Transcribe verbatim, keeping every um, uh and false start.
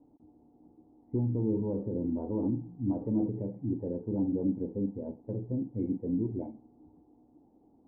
Zientzia-dibulgazioaren barruan, matematikak literaturan duen presentzia aztertzen egiten du lan.